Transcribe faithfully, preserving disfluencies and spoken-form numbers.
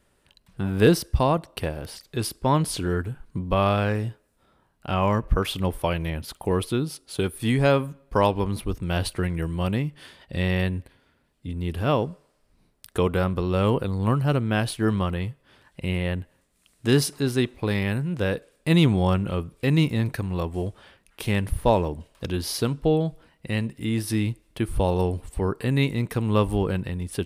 This podcast is sponsored by our personal finance courses. So if you have problems with mastering your money and you need help, go down below and learn how to master your money. And this is a plan that anyone of any income level can follow. It is simple and easy to follow for any income level and any situation.